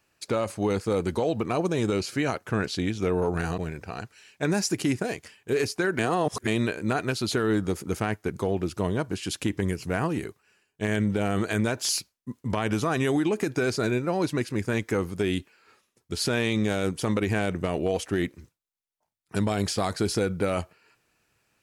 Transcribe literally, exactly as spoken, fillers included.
stuff with uh, the gold, but not with any of those fiat currencies that were around at one in time. And that's the key thing. It's there now. I mean, not necessarily the the fact that gold is going up. It's just keeping its value. And um, and that's by design. You know, we look at this, and it always makes me think of the the saying uh, somebody had about Wall Street and buying stocks. They said, uh,